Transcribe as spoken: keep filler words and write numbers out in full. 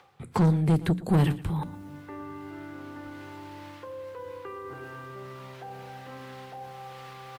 esconde tu cuerpo.